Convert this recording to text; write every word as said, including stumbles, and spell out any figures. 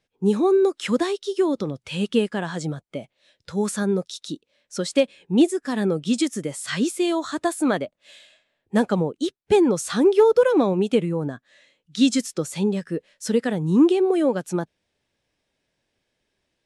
日本の巨大企業との提携から始まって、倒産の危機、そして自らの技術で再生を果たすまで、なんかもう一編の産業ドラマを見てるような、技術と戦略、それから人間模様が詰まって